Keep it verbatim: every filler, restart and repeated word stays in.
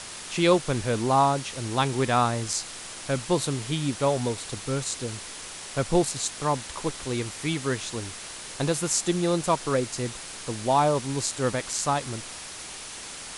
She opened her large and languid eyes. Her bosom heaved almost to bursting. Her pulses throbbed quickly and feverishly, and as the stimulant operated, the wild lustre of excitement